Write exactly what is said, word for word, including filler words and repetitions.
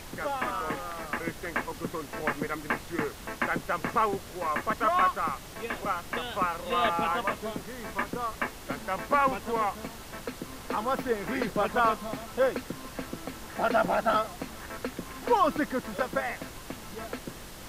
mesdames et messieurs, t'entends pas ou quoi? Pata pata, Rastafari, t'entends pas ou quoi? À moi c'est riz, pata, hey, pata pata, bon c'est que tout à fait.